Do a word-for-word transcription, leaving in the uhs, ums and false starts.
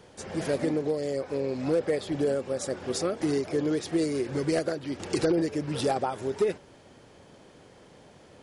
Il fait que nous avons moins perçu de un virgule cinq pour cent et que nous espérons, bien entendu, étant donné que le budget n'a pas voté,